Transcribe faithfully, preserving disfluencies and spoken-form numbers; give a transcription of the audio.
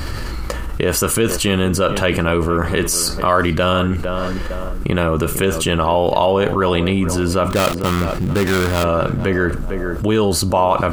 if the fifth gen ends up taking over, it's already done. You know, the fifth gen, all all it really needs is I've got some bigger uh, bigger wheels bought. I've